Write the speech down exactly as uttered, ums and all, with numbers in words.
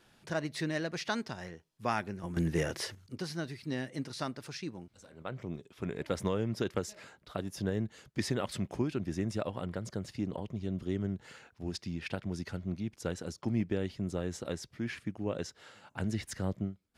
traditioneller Bestandteil wahrgenommen wird. Und das ist natürlich eine interessante Verschiebung. Also eine Wandlung von etwas Neuem zu etwas Traditionellen bis hin auch zum Kult. Und wir sehen es ja auch an ganz, ganz vielen Orten hier in Bremen, wo es die Stadtmusikanten gibt, sei es als Gummibärchen, sei es als Plüschfigur, als Ansichtskarten.